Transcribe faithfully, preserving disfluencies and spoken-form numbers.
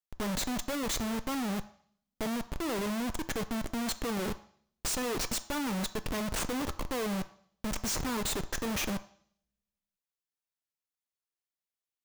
concentration of air, and the pool immediately driven from his body, so that his bones became full of corn, and his house of treasure.